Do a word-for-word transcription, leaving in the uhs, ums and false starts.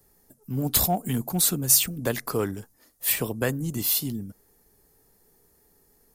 montrant une consommation d'alcool, furent bannis des films.